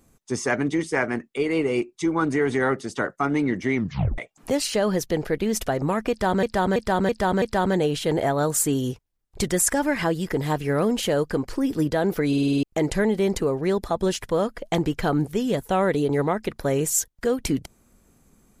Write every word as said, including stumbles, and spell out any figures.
to seven two seven, eight eight eight, two one zero zero to start funding your dream today. This show has been produced by Market Dominate Dominate Dominate Dominate Domination L L C. To discover how you can have your own show completely done for you and turn it into a real published book and become the authority in your marketplace, go to